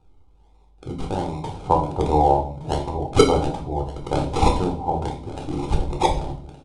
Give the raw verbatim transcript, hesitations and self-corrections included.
Descend from the wall and walk backward and still holding the keys in your hand.